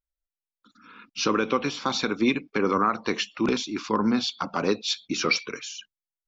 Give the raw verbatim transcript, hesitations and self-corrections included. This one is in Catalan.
Sobretot es fa servir per donar textures i formes a parets i sostres.